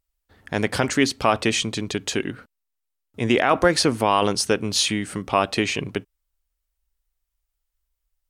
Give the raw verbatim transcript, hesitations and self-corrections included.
and the country is partitioned into two. In the outbreaks of violence that ensue from partition, but